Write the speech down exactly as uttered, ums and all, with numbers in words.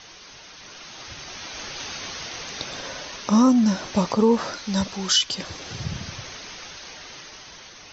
Анна Покров на пушке.